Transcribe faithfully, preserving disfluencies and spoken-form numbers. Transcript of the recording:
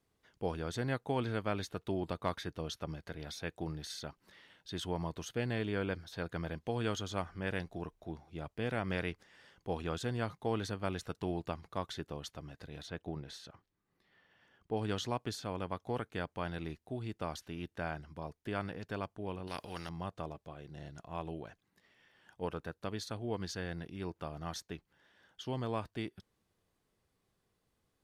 Pohjoisen ja koillisen välistä tuulta kaksitoista metriä sekunnissa. Siis huomautus veneilijöille: Selkämeren pohjoisosa, Merenkurkku ja Perämeri. Pohjoisen ja koillisen välistä tuulta kaksitoista metriä sekunnissa. Pohjois-Lapissa oleva korkeapaine liikkuu hitaasti itään. Baltian eteläpuolella on matalapaineen alue. Odotettavissa huomiseen iltaan asti. Suomenlahti